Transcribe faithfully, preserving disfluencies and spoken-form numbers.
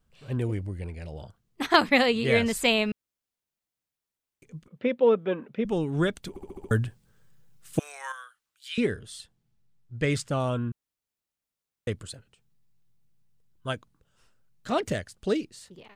I knew we were going to get along. Oh, really? You're yes. in the same. People have been people ripped for years based on a percentage. Like, context, please. Yeah.